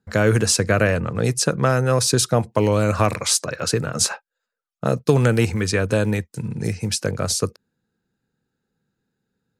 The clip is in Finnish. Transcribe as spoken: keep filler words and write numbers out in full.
käy yhdessä käreena. No itse mä en ole siis kamppailujen harrastaja sinänsä. Mä tunnen ihmisiä ja teen niiden ihmisten kanssa